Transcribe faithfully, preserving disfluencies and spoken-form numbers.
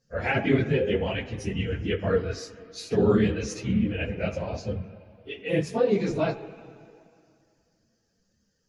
are happy with it. They want to continue and be a part of this story and this team, and I think that's awesome. And it's funny because last